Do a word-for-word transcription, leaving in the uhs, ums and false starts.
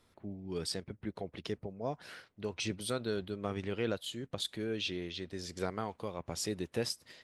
où euh, c'est un peu plus compliqué pour moi. Donc, j'ai besoin de, de m'améliorer là-dessus parce que j'ai, j'ai des examens encore à passer, des tests.